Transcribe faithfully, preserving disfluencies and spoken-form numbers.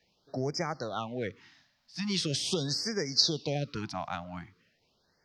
国家得安慰，使你所损失的一切都要得着安慰。